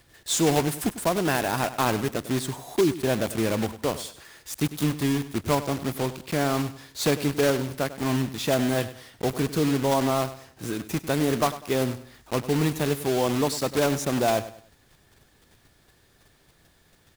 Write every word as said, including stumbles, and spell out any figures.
så har vi fortfarande med det här arbetet att vi är så sjukt rädda för att göra bort oss. Stick inte ut, vi pratar inte med folk i kön, sök inte ögonkontakt med någon du inte känner, åker i tunnelbana, tittar ner i backen, håll på med din telefon, låtsas att du är ensam där.